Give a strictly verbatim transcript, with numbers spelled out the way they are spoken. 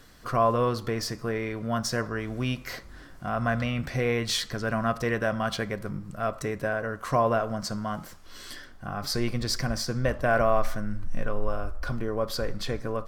Crawl those basically once every week. Uh, my main page, because I don't update it that much, I get them update that or crawl that once a month. Uh, so you can just kind of submit that off and it'll uh, come to your website and take a look